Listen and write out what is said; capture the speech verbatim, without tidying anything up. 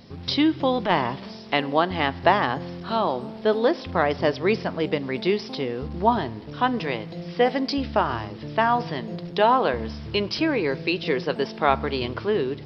two full baths and one half bath home, the list price has recently been reduced to one hundred seventy-five thousand dollars. Interior features of this property include